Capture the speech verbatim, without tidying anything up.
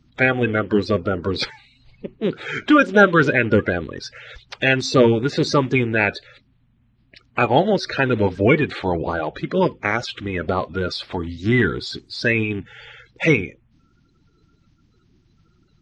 family members of members, to its members and their families. And so this is something that I've almost kind of avoided for a while. People have asked me about this for years, saying, hey,